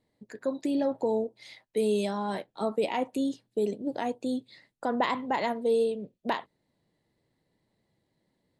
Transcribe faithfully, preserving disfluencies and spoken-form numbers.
cái công ty local về ờ, ờ, về i tê, về lĩnh vực i tê. Còn bạn, bạn làm về bạn